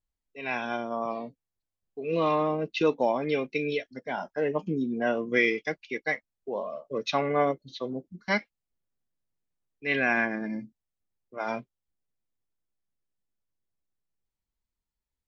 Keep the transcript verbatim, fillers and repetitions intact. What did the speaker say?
nên là ờ, cũng ờ, chưa có nhiều kinh nghiệm với cả các cái góc nhìn là về các khía cạnh của ở trong ờ, cuộc sống nó cũng khác, nên là và